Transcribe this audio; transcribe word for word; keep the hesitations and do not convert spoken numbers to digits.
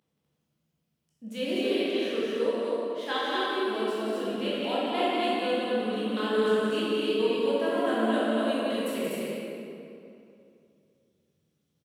যেহেতু একটি শস্য, সাম্প্রতিক বছরগুলিতে অনলাইন বিজ্ঞাপনগুলি আরও জটিল এবং প্রতারণামূলক হয়ে উঠেছে।